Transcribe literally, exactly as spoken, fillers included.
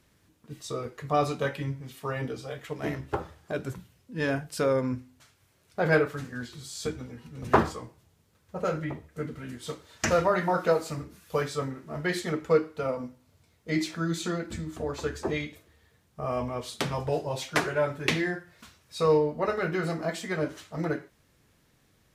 It's a uh, Composite Decking is Veranda's actual name. Had the yeah, it's um, I've had it for years, just sitting in the, in the so I thought it'd be good to put a use. So, so I've already marked out some places. I'm I'm basically gonna put um, eight screws through it, two, four, six, eight. Um, I'll, and I'll bolt, I'll screw it right onto here. So what I'm gonna do is I'm actually gonna I'm gonna